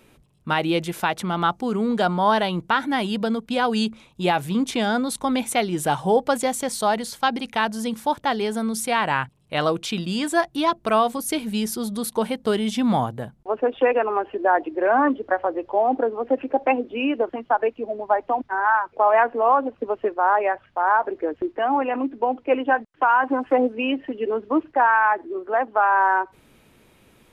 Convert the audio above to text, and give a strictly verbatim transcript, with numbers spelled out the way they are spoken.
Maria de Fátima Mapurunga mora em Parnaíba, no Piauí, e há vinte anos comercializa roupas e acessórios fabricados em Fortaleza, no Ceará. Ela utiliza e aprova os serviços dos corretores de moda. Você chega numa cidade grande para fazer compras, você fica perdida, sem saber que rumo vai tomar, qual é as lojas que você vai, as fábricas. Então, ele é muito bom porque ele já faz um serviço de nos buscar, de nos levar.